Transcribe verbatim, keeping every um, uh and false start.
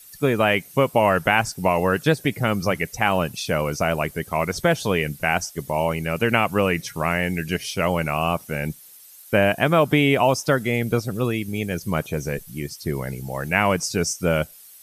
basically like football or basketball, where it just becomes like a talent show, as I like to call it, especially in basketball. You know, they're not really trying, they're just showing off. And the M L B All-Star Game doesn't really mean as much as it used to anymore. Now it's just the